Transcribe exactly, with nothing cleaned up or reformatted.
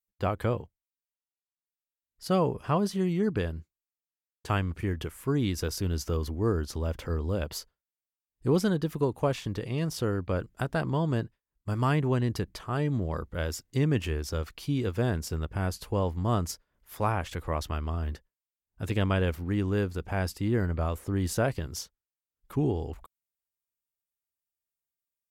dot co. So, how has your year been? Time appeared to freeze as soon as those words left her lips. It wasn't a difficult question to answer, but at that moment, my mind went into time warp as images of key events in the past twelve months flashed across my mind. I think I might have relived the past year in about three seconds. Cool.